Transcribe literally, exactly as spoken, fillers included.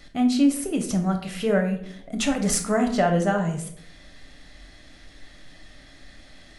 and she seized him like a fury and tried to scratch out his eyes.